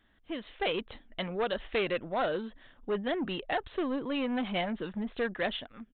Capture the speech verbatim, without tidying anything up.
His fate, and what a fate it was, would then be absolutely in the hands of Mister Gresham.